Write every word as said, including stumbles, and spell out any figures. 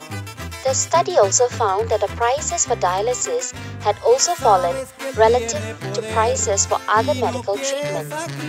The study also found that the prices for dialysis had also fallen relative to prices for other medical treatments.